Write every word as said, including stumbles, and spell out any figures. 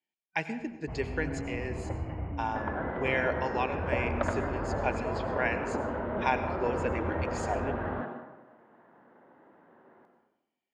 I think that the difference is, um, where a lot of my siblings, cousins, friends had clothes that they were excited